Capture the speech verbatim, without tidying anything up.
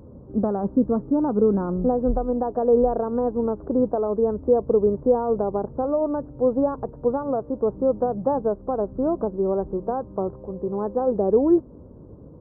De la situació a la Bruna. L'Ajuntament de Calella ha remès un escrit a l'Audiència Provincial de Barcelona exposant la situació de desesperació que es viu a la ciutat pels continuats aldarulls